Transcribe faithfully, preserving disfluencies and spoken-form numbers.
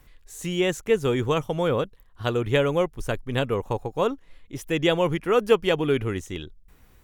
C S কে জয়ী হোৱাৰ সময়ত হালধীয়া ৰঙৰ পোচাক পিন্ধা দৰ্শকসকল ষ্টেডিয়ামৰ ভিতৰত জঁপিয়াবলৈ ধৰিছিল।